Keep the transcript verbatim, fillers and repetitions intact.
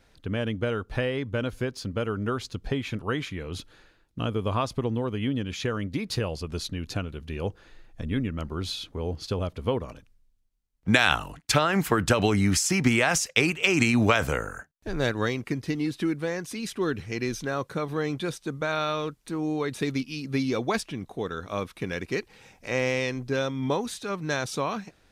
demanding better pay, benefits, and better nurse-to-patient ratios. Neither the hospital nor the union is sharing details of this new tentative deal, and union members will still have to vote on it. Now, time for W C B S eight eighty weather. And that rain continues to advance eastward. It is now covering just about, oh, I'd say, the the uh, western quarter of Connecticut and uh, most of Nassau.